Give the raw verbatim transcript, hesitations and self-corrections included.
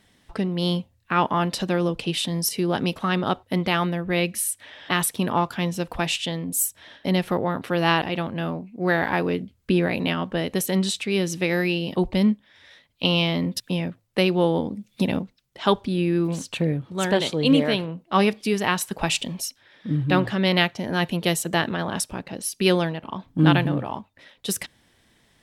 welcomed me out onto their locations, who let me climb up and down their rigs, asking all kinds of questions. And if it weren't for that, I don't know where I would be right now. But this industry is very open, and, you know, they will, you know, help you it's true. learn Especially anything. Here. All you have to do is ask the questions. Mm-hmm. Don't come in acting, and I think I said that in my last podcast, be a learn-it-all, mm-hmm. not a know-it-all. Just